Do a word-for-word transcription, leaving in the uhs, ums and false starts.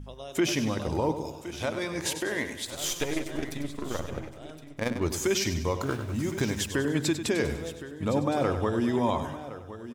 Fishing like a local, having an experience that stays with you forever. And with Fishing Booker, you can experience it too, no matter where you are.